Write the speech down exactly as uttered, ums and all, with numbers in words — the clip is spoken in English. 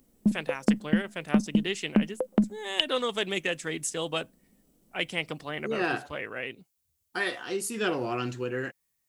fantastic player, fantastic addition. I just, eh, I don't know if I'd make that trade still, but I can't complain about yeah. his play, right? I, I see that a lot on Twitter.